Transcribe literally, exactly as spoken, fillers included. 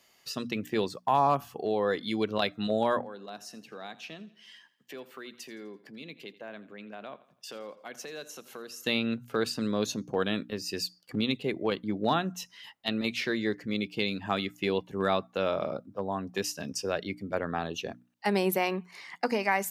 something feels off or you would like more or less interaction, feel free to communicate that and bring that up. So I'd say that's the first thing, first and most important, is just communicate what you want and make sure you're communicating how you feel throughout the, the long distance so that you can better manage it. Amazing. Okay, guys,